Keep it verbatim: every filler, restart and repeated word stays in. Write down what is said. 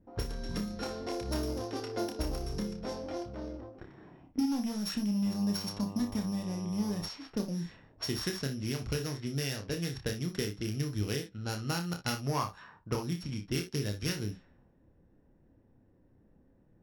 L'inauguration d'une maison d'assistante maternelle a eu lieu à Sisteron. C'est ce samedi, en présence du maire Daniel Stagnou, qu'a été inaugurée Ma Mam à moi, dont l'utilité est la bienvenue.